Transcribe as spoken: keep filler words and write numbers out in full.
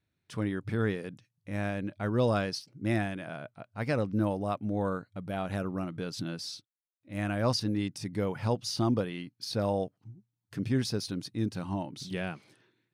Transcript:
twenty-year period. And I realized, man, uh, I got to know a lot more about how to run a business. And I also need to go help somebody sell computer systems into homes. Yeah.